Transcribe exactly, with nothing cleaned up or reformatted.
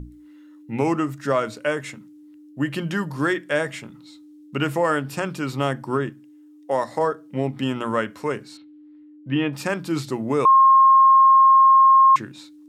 Motive drives action. We can do great actions, but if our intent is not great, our heart won't be in the right place. The intent is the will.